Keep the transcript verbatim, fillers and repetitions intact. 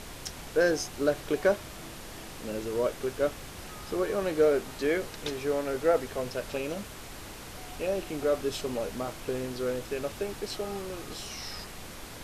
there's left clicker and there's a right clicker. So what you want to go do is you want to grab your contact cleaner. Yeah, you can grab this from like Map Cleaners or anything. I think this one is